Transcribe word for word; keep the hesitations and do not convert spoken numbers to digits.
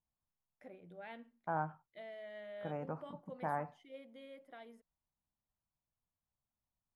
credo, eh. Ah, Eh, un credo, po' come ok. succede tra Israele